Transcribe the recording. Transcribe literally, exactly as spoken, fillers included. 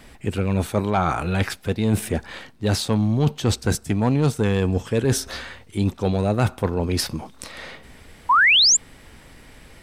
y reconocer la, la experiencia. Ya son muchos testimonios de mujeres incomodadas por lo mismo.